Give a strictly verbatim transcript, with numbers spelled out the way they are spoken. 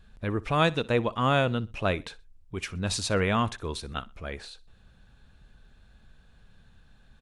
They replied that they were iron and plate, which were necessary articles in that place.